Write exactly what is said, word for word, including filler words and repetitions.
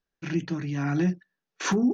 territoriale fu